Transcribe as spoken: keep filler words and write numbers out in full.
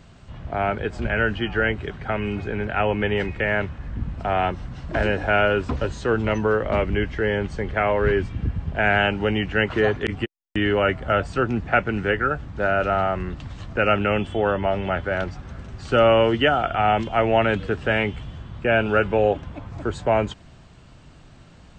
Um, it's an energy drink. It comes in an aluminum can, um, and it has a certain number of nutrients and calories. And when you drink it, it gives you like a certain pep and vigor that um, that I'm known for among my fans. So yeah, um, I wanted to thank again Red Bull for sponsoring.